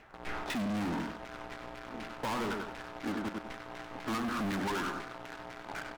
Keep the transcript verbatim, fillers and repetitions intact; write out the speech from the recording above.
to you. Father, learn from your word.